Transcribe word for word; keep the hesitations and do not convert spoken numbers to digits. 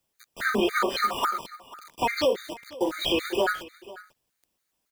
没有说好，在这里我觉得